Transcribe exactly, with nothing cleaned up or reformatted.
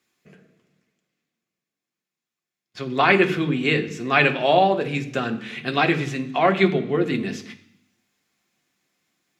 So in light of who he is, in light of all that he's done, in light of his inarguable worthiness,